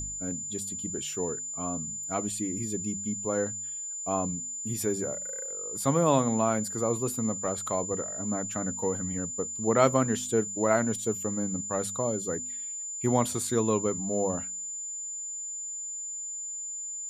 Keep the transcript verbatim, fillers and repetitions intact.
uh, just to keep it short. Um, obviously, he's a D P player. Um, he says uh, something along the lines, because I was listening to the press call, but I'm not trying to quote him here. But what I've understood, what I understood from him in the press call is like he wants to see a little bit more